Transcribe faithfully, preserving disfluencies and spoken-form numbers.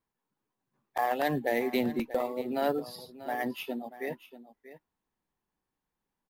Allen died in the governor's mansion of a